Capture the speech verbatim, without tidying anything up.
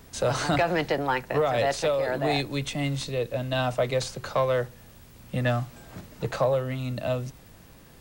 So the government didn't like that, right. so that took so care of that. We, we changed it enough. I guess the color, you know, the coloring of